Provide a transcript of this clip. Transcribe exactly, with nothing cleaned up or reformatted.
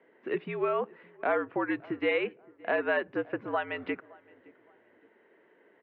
if you will, uh, reported today uh, that defensive lineman Jake